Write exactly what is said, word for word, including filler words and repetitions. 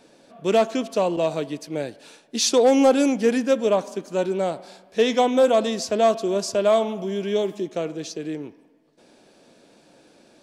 bırakıp da Allah'a gitmek. İşte onların geride bıraktıklarına Peygamber aleyhissalatu vesselam buyuruyor ki kardeşlerim,